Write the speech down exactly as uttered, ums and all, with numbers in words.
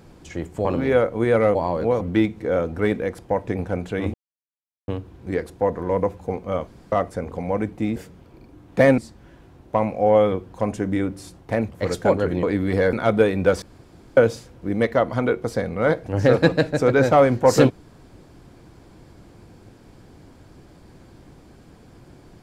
three, four. We are we are a well, big, uh, great exporting country. Mm-hmm. We export a lot of com uh, products and commodities. Ten palm oil contributes ten for export the country. Revenue. If we have other industries, we make up one hundred percent, right? so, so that's how important. Sim